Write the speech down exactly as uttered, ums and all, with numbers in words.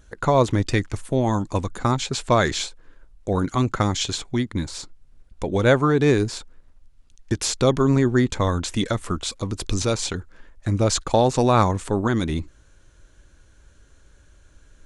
The cause may take the form of a conscious vice or an unconscious weakness, but whatever it is, it stubbornly retards the efforts of its possessor and thus calls aloud for remedy.